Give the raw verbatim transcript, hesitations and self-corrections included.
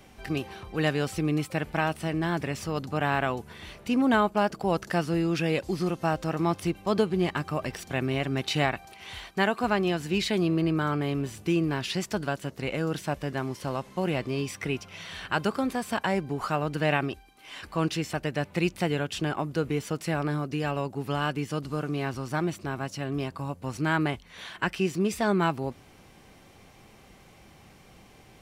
Uľavil si minister práce na adresu odborárov. Tí mu na oplátku odkazujú, že je uzurpátor moci podobne ako ex-premiér Mečiar. Na rokovanie o zvýšení minimálnej mzdy na šesťstodvadsaťtri eur sa teda muselo poriadne iskriť. A dokonca sa aj búchalo dverami. Končí sa teda tridsaťročné obdobie sociálneho dialógu vlády s odbormi a so zamestnávateľmi, ako ho poznáme. Aký zmysel má vôbec